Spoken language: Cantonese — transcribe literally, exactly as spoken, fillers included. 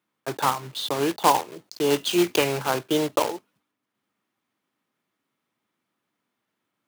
潭水塘野豬徑喺邊度？